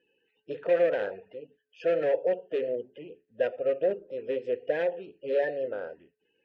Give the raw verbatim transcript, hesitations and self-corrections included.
I coloranti sono ottenuti da prodotti vegetali e animali.